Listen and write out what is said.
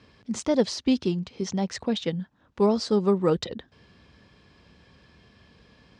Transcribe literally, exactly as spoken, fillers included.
Instead of speaking to his next question, Borlsover wrote it.